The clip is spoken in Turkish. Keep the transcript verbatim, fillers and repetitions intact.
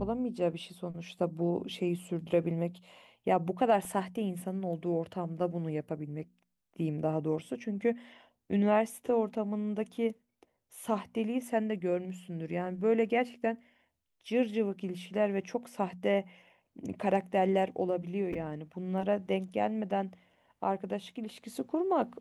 olamayacağı bir şey sonuçta bu şeyi sürdürebilmek. Ya bu kadar sahte insanın olduğu ortamda bunu yapabilmek diyeyim daha doğrusu. Çünkü üniversite ortamındaki sahteliği sen de görmüşsündür. Yani böyle gerçekten cır cıvık ilişkiler ve çok sahte karakterler olabiliyor yani. Bunlara denk gelmeden arkadaşlık ilişkisi kurmak